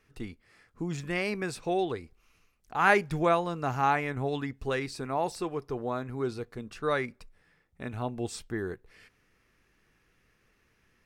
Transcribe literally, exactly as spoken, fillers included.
whose name is holy. I dwell in the high and holy place, and also with the one who is a contrite and humble spirit.